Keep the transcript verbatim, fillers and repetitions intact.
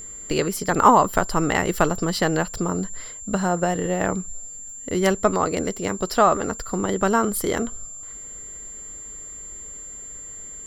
det vid sidan av för att ha med ifall att man känner att man behöver eh, hjälpa magen lite grann på traven att komma i balans igen.